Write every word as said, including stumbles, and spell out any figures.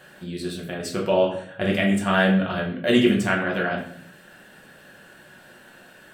He uses in fantasy football. I think anytime, um, any given time rather, on